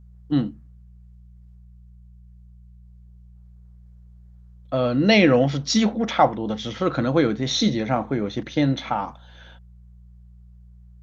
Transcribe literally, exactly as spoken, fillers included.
嗯，呃，内容是几乎差不多的，只是可能会有一些细节上会有一些偏差。